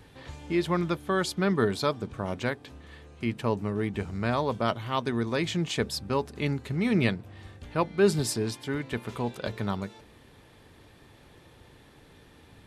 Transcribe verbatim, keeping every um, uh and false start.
He is one of the first members of the project. He told Marie Duhamel about how the relationships built in communion help businesses through difficult economic